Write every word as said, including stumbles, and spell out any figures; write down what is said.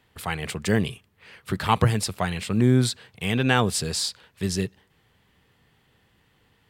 financial journey. For comprehensive financial news and analysis, visit